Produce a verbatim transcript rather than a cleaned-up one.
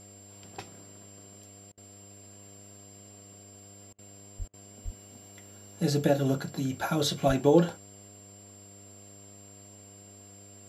There's a better look at the power supply board.